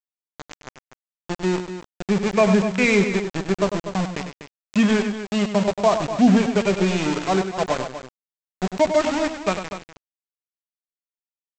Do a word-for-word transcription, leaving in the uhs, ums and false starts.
Je ne sais pas m'expliquer, je ne sais pas me sentir. Si, le, si son papa il pouvait se réveiller, aller travailler, pourquoi pas jouer ça?